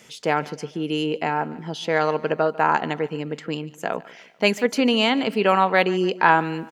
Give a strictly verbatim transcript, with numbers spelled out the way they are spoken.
down to Tahiti. Um, he'll share a little bit about that and everything in between. So thanks for tuning in. If you don't already um,